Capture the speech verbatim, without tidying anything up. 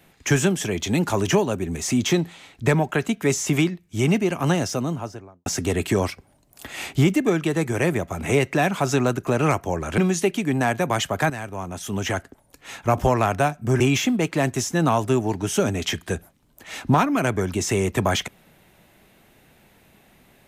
Çözüm sürecinin kalıcı olabilmesi için demokratik ve sivil yeni bir anayasanın hazırlanması gerekiyor. Yedi bölgede görev yapan heyetler hazırladıkları raporları önümüzdeki günlerde Başbakan Erdoğan'a sunacak. Raporlarda böyle değişim beklentisinin aldığı vurgusu öne çıktı. Marmara Bölgesi Heyeti Başkanı